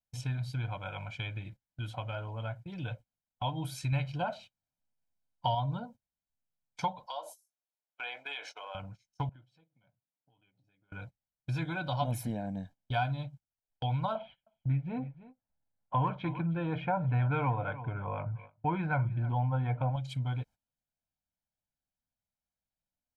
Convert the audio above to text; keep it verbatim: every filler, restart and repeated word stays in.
Serimsi bir haber ama şey değil. Düz haber olarak değil de. Ama bu sinekler anı çok az frame'de yaşıyorlarmış. Çok yüksek mi oluyor bize göre? Bize göre daha Nasıl düşük. yani? Yani onlar bizi ağır çekimde yaşayan devler olarak görüyorlarmış. O yüzden biz de onları yakalamak için böyle